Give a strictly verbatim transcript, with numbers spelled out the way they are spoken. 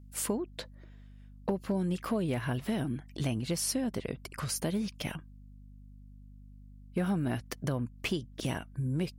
fot och på Nicoya-halvön längre söderut i Costa Rica. Jag har mött de pigga, mycket